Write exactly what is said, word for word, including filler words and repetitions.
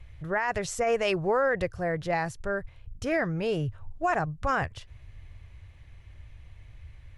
I'd rather say they were, declared Jasper. Dear me, what a bunch.